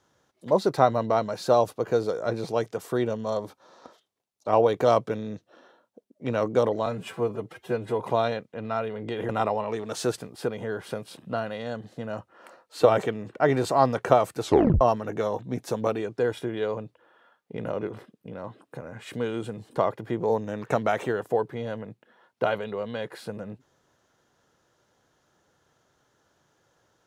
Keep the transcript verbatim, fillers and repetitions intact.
Most of the time I'm by myself because I I just like the freedom of I'll wake up and, you know, go to lunch with a potential client and not even get here, and I don't want to leave an assistant sitting here since nine A M, you know. So I can I can just on the cuff just, oh, I'm gonna go meet somebody at their studio and, you know, to, you know, kind of schmooze and talk to people, and then come back here at four P M and dive into a mix, and then